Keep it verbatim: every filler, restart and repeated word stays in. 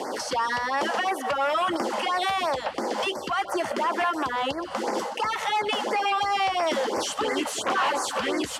עכשיו אז בואו נתקרר, נקפוץ יחדיו למים, ככה נתעורר. שפריץ שפץ, שפריץ